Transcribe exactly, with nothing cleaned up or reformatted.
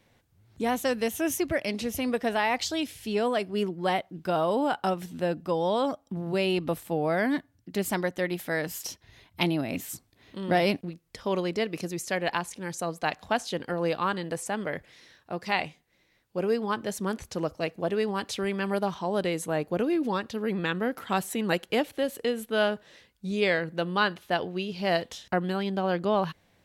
Yeah, so this was super interesting because I actually feel like we let go of the goal way before December thirty-first anyways, mm, right? We totally did because we started asking ourselves that question early on in December. Okay, what do we want this month to look like? What do we want to remember the holidays like? What do we want to remember crossing? Like if this is the year, the month that we hit our million dollar goal,